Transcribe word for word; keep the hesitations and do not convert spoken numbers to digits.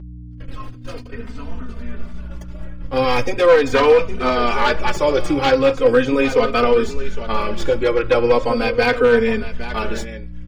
Uh, I think they were in zone. Uh, I, I saw the two high look originally, so I thought I was um, just going to be able to double up on that backer and then uh, just